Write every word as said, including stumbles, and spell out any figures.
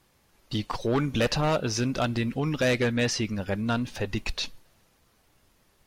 Die Kronblätter sind an den unregelmäßigen Rändern verdickt.